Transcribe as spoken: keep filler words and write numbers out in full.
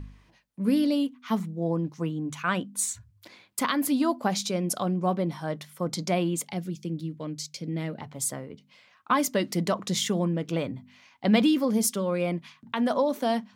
really have worn green tights? To answer your questions on Robinhood for today's Everything You Wanted to Know episode, I spoke to Doctor Sean McGlynn, a medieval historian and the author